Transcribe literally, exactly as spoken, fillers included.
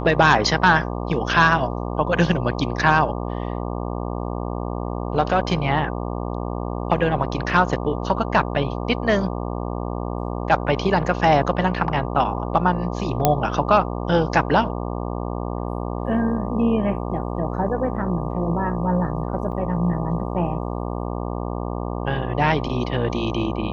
บ่ายๆใช่ป่ะหิวข้าวเขาก็เดินออกมากินข้าวแล้วก็ทีเนี้ยพอเดินออกมากินข้าวเสร็จปุ๊บเขาก็กลับไปนิดนึงกลับไปที่ร้านกาแฟก็ไปนั่งทำงานต่อประมาณสี่โมงอ่ะเขาก็เออกลับแล้วเออดีเลยเดี๋ยวเดี๋ยวเขาจะไปทำเหมือนเธอบ้างวันหลังเขาจะไปทำงานร้านกาแฟเออได้ดีเธอดีดีดี